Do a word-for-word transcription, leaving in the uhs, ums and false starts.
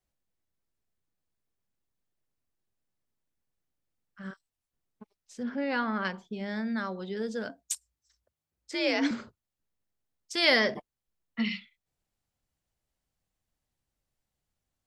啊，这样啊，天呐，我觉得这这也这也，哎，